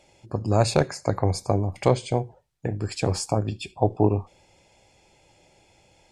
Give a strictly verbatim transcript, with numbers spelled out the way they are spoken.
Podlasiak z taką stanowczością, jakby chciał stawić opór.